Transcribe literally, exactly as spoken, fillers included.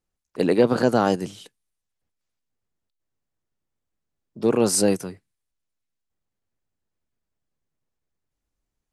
الإجابة غادة عادل. درة ازاي طيب؟